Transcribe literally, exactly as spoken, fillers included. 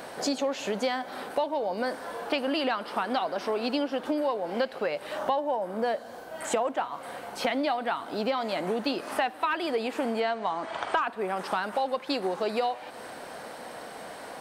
击球时间，包括我们这个力量传导的时候，一定是通过我们的腿，包括我们的脚掌、前脚掌一定要粘住地，在发力的一瞬间往大腿上传，包括屁股和腰。